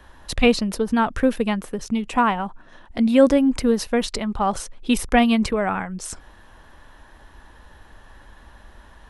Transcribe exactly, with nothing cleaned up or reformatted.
His patience was not proof against this new trial, and yielding to his first impulse, he sprang into her arms.